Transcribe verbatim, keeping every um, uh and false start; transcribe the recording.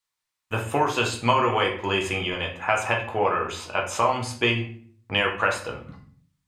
The Force's Motorway Policing Unit has headquarters at Samlesbury, near Preston.